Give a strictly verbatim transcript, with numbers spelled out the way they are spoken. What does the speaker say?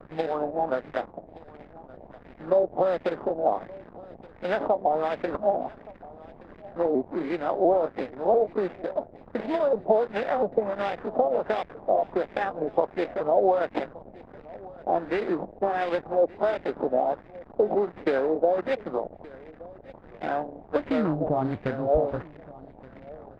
no puede ser como antes. And that's what my life is on. No, you're not working. No, it's more important than everything in life. It's always up off your family for people not working. And when I was more purpose to that, it was very, very difficult. And what do you mean, Donnie, for no purpose?